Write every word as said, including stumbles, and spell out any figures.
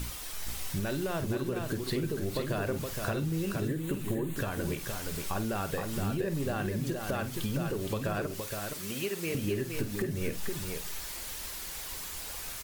நல்லார் ஒருவருக்கு செய்த உபகாரம் கல்மேல் அழுத்து போல் காணுமே காணுமே அல்லாத ஈரமிலா நெஞ்சத்தார் கீந்த உபகாரம் நீர்மேல் எழுத்துக்கு நேர்க்கு நேர்.